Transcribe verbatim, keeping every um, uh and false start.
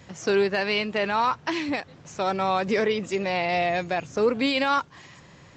Assolutamente no, sono di origine verso Urbino,